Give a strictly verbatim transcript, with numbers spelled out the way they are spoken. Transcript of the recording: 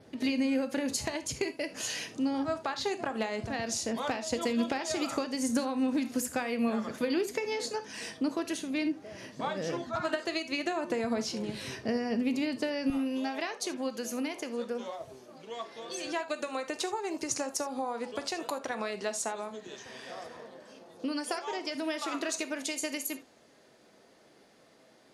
Блін, його привчать. Ну, ви вперше відправляєте? Вперше, вперше. Це він вперше відходить з дому, відпускаємо. Хвилюсь, звісно, ну хочу, щоб він... А будете відвідувати його чи ні? Відвідувати навряд чи буду, дзвонити буду. І як ви думаєте, чого він після цього відпочинку отримує для себе? Ну, насамперед, я думаю, що він трошки привчився дисципліні.